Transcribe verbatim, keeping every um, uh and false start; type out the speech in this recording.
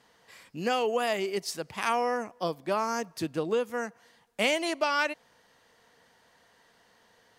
No way. It's the power of God to deliver anybody.